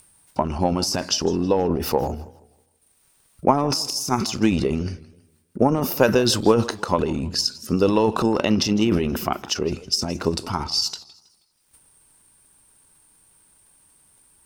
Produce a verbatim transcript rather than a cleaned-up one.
on homosexual law reform. Whilst sat reading, one of Feather's work colleagues from the local engineering factory cycled past.